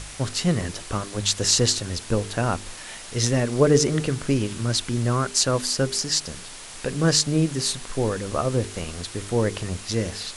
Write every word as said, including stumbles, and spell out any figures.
or tenet upon which the system is built up is that what is incomplete must be not self-subsistent, but must need the support of other things before it can exist.